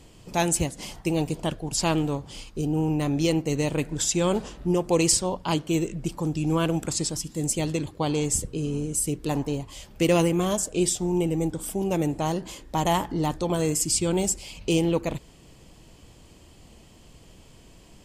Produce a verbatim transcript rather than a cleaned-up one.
instancias tengan que estar cursando en un ambiente de reclusión, no por eso hay que discontinuar un proceso asistencial de los cuales eh, se plantea. Pero además es un elemento fundamental para la toma de decisiones en lo que